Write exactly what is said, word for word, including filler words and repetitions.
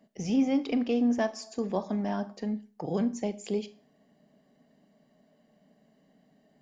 Sie sind im Gegensatz zu Wochenmärkten grundsätzlich